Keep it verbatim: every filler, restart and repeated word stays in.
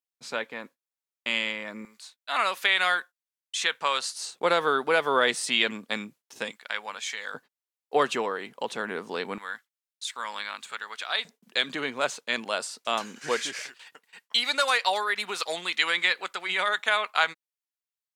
a second, and I don't know, fan art, shit posts, whatever, whatever I see and, and think I want to share, or Jory, alternatively, when we're scrolling on Twitter, which I am doing less and less. Um, which even though I already was only doing it with the We Are account, I'm